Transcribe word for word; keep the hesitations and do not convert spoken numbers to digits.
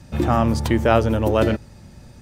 Tom's two thousand eleven